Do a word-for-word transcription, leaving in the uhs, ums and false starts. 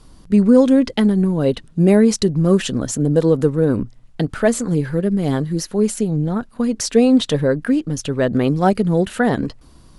Bewildered and annoyed, Mary stood motionless in the middle of the room, and presently heard a man whose voice seemed not quite strange to her greet Mister Redmain like an old friend.